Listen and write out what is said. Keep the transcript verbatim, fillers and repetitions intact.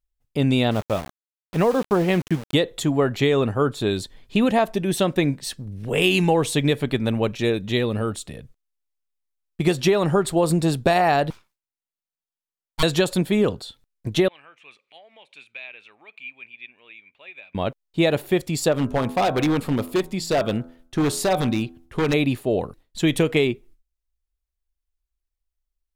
in the N F L. In order for him to get to where Jalen Hurts is, he would have to do something way more significant than what J- Jalen Hurts did. Because Jalen Hurts wasn't as bad as Justin Fields. Jalen Hurts was almost as bad as a rookie when he didn't really even play that much. He had a fifty-seven point five, but he went from a fifty-seven to a seventy to an eighty-four. So he took a